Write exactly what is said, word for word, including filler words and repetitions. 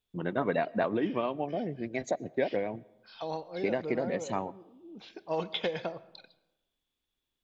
Mình đã nói về đạo đạo lý mà ông không nói ngang sách là chết rồi không? Không, không, ý Cái là đó tôi cái đó nói để về sau. ok không?